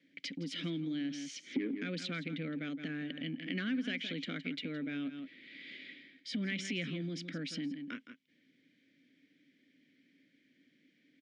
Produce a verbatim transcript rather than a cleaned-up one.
was homeless. I was talking to her about that, and, and I was actually talking to her about, so when I see a homeless person, I,